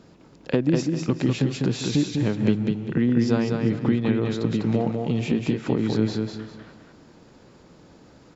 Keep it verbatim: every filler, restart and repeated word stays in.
At these locations, the streets have been redesigned with green arrows to be more intuitive for users.